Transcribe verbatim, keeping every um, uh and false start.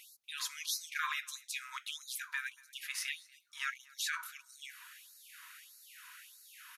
Els murs central utilitzen motllures de pedra artificial i arrebossat formigó.